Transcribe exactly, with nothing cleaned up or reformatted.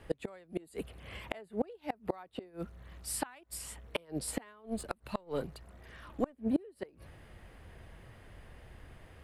The Joy of Music, as we have brought you Sights and Sounds of Poland with music